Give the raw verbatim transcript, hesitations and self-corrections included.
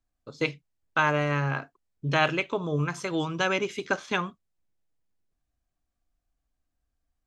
Entonces, para darle como una segunda verificación,